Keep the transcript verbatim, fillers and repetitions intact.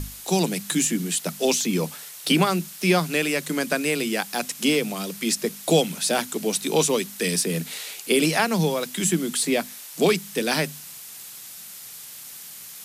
kolme kysymystä osio. Kimanttia neljäkymmentäneljä at gmail piste com sähköpostiosoitteeseen. Eli N H L-kysymyksiä voitte lähettää